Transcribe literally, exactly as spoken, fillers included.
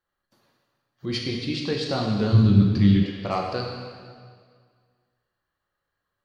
O skatista está andando no trilho de prata.